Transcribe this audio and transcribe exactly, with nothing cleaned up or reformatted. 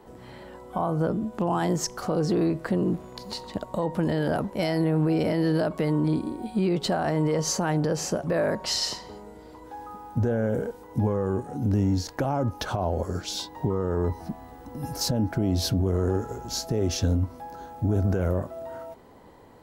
All the blinds closed, we couldn't open it up. And we ended up in Utah, and they assigned us barracks. There were these guard towers where sentries were stationed with their